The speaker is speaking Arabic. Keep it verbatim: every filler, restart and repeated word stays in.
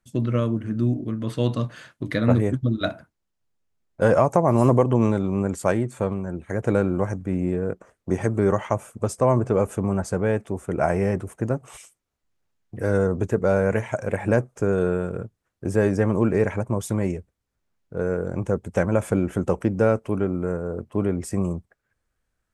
الخضرة والهدوء والبساطة والكلام ده كله صحيح. ولا لأ؟ اه آه طبعا، وانا برضو من ال- من الصعيد، فمن الحاجات اللي الواحد بي بيحب يروحها في، بس طبعا بتبقى في مناسبات وفي الاعياد وفي كده. آه بتبقى رح رحلات، آه زي زي ما نقول ايه، رحلات موسميه. آه انت بتعملها في ال- في التوقيت ده طول ال- طول السنين.